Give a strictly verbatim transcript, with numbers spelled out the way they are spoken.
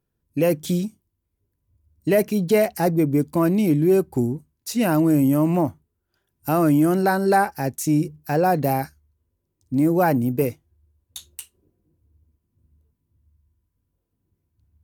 Lẹ́kí. Lẹ́kí jẹ́ agbègbè kan ní ìlú Èkó tí àwọn èèyàn mọ̀. Àwọn èèyàn ńláńlá àti aládàáni wà níbẹ̀.